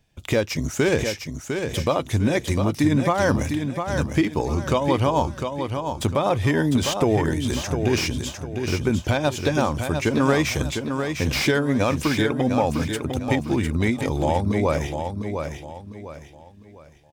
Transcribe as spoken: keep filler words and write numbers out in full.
Catching fish. Catching fish. It's about connecting, it's about with, the connecting with the environment and the people who call it home. Call it home. It's about hearing the stories and traditions that have been passed down for generations and sharing unforgettable moments with the people you meet along the way.